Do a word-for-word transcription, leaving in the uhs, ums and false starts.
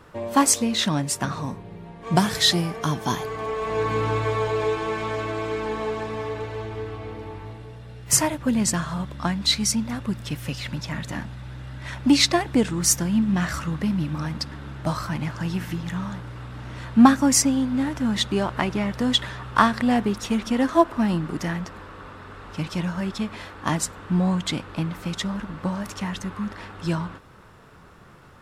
فصل شانزدهم، بخش اول. سر پل ذهاب آن چیزی نبود که فکر می کردم. بیشتر به روستایی مخروبه می ماند با خانه های ویران. مغازه‌ای نداشت یا اگر داشت اغلب کرکره ها پایین بودند. کرکره هایی که از موج انفجار باد کرده بود یا